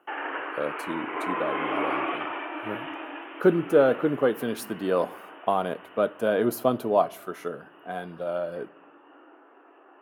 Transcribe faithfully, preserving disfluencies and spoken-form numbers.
uh, two two dog and right. Couldn't uh, couldn't quite finish the deal on it, but uh, it was fun to watch for sure, and. Uh,